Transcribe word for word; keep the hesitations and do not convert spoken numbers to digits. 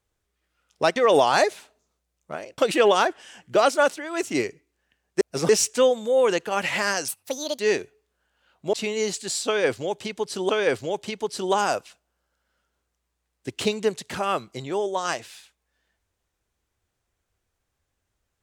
Like you're alive, right? Like you're alive. God's not through with you. There's still more that God has for you to do. More opportunities to serve, more people to serve, more people to love. The kingdom to come in your life.